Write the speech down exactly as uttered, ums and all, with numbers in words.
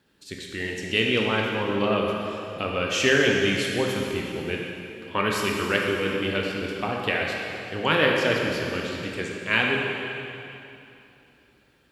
experience. It gave me a lifelong love of uh, sharing these sports with people. And it honestly directly led to me hosting this podcast. And why that excites me so much is because avid